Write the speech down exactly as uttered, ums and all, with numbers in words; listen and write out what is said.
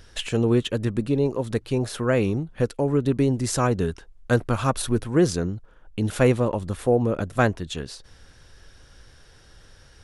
question which at the beginning of the king's reign had already been decided, and perhaps with reason, in favor of the former advantages.